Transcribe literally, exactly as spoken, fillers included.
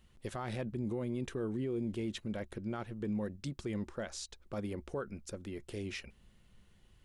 If I had been going into a real engagement, I could not have been more deeply impressed by the importance of the occasion.